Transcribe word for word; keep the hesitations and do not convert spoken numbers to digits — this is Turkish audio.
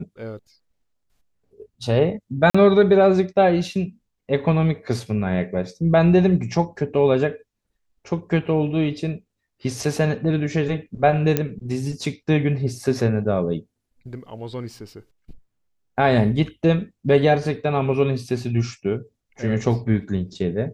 Evet. Şey, ben orada birazcık daha işin ekonomik kısmından yaklaştım. Ben dedim ki çok kötü olacak. Çok kötü olduğu için hisse senetleri düşecek. Ben dedim dizi çıktığı gün hisse senedi alayım. Değil mi? Amazon hissesi. Aynen gittim ve gerçekten Amazon hissesi düştü. Çünkü Evet. çok büyük linç yedi.